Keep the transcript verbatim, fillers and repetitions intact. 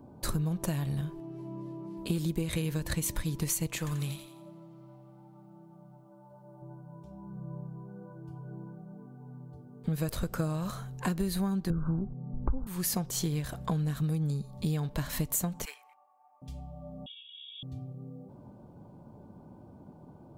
votre mental et libérez votre esprit de cette journée. Votre corps a besoin de vous pour vous sentir en harmonie et en parfaite santé.